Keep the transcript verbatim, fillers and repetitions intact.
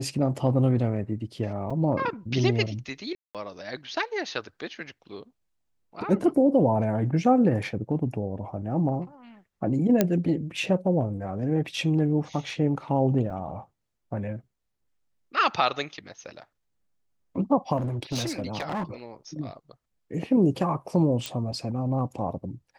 Eskiden tadını bilemediydik ya ama Ha, bilmiyorum. bilemedik de değil bu arada ya. Güzel yaşadık be çocukluğu. Var E mı? tabi o da var ya. Güzel de yaşadık, o da doğru hani, ama Ha. hani yine de bir, bir şey yapamam ya. Benim hep içimde bir ufak şeyim kaldı ya. Hani Ne yapardın ki mesela? ne yapardım ki mesela Şimdiki abi? aklın olsa abi. E, Şimdiki aklım olsa mesela ne yapardım?